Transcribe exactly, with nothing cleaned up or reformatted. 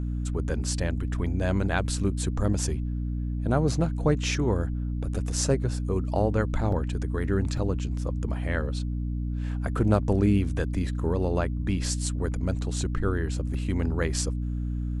would then stand between them and absolute supremacy, and I was not quite sure but that the Sagoth owed all their power to the greater intelligence of the Mahars. I could not believe that these gorilla-like beasts were the mental superiors of the human race of